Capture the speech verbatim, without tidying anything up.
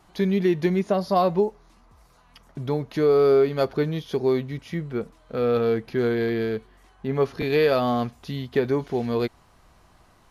tenu les deux mille cinq cents abos. Donc euh, il m'a prévenu sur euh, YouTube euh, que euh, il m'offrirait un petit cadeau pour me récompenser.